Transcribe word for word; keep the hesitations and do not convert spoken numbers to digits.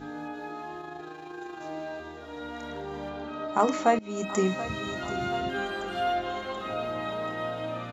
Алфавиты.